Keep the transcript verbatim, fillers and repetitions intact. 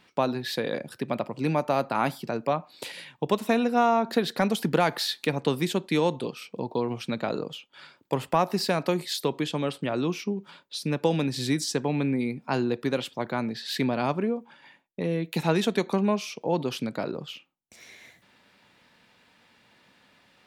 πάλι σε χτύπανα τα προβλήματα, τα άγχη κτλ. Οπότε θα έλεγα, ξέρεις, κάνε το στην πράξη και θα το δεις ότι όντως ο κόσμος είναι καλός. Προσπάθησε να το έχεις στο πίσω μέρος του μυαλού σου, στην επόμενη συζήτηση, στην επόμενη αλληλεπίδραση που θα κάνεις σήμερα, αύριο, ε, και θα δεις ότι ο κόσμος όντως είναι καλός.